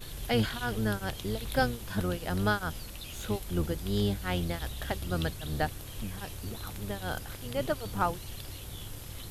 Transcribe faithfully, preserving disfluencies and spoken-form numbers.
ꯑꯩꯍꯥꯛꯅ ꯂꯩꯀꯪ ꯊꯔꯣꯏ ꯑꯃ ꯁꯣꯛꯂꯨꯒꯅꯤ ꯍꯥꯏꯅ ꯈꯟꯕ ꯃꯇꯝꯗ ꯑꯩꯍꯥꯛ ꯌꯥꯝꯅ ꯍꯩꯅꯗꯕ ꯐꯥꯎꯏ ꯫